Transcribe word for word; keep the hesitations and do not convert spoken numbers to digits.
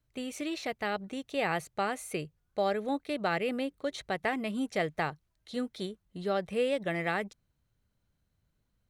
तीसरी शताब्दी के आसपास से, पौरवों के बारे में कुछ पता नहीं चलता, क्योंकि यौधेय गणराज्य